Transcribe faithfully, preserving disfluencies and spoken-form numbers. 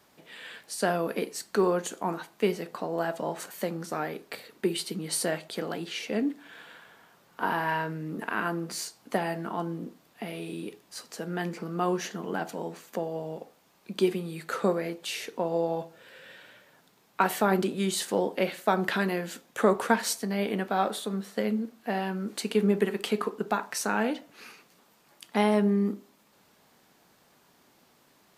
So it's good on a physical level for things like boosting your circulation, um, and then on a sort of mental emotional level for giving you courage. Or I find it useful if I'm kind of procrastinating about something, um, to give me a bit of a kick up the backside. Um,